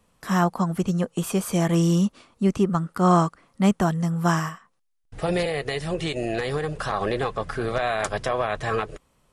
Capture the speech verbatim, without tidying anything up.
ข่าวของวิทยุเอเชียเสรีอยู่ที่บางกอกในตอนหนึ่งว่าพ่อแม่ในท้องถิ่นในห้วยน้ำขาวนี่เนาะก็คือว่าเขาเจ้าว่าทาง